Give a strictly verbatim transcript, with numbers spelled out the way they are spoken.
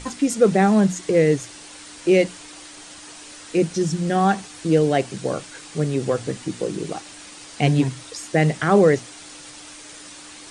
last piece of a balance is it it does not feel like work when you work with people you love and mm-hmm. you spend hours